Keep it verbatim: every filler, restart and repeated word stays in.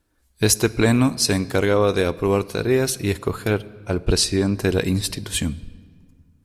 Este pleno se encargaba de aprobar tareas y escoger al presidente de la institución.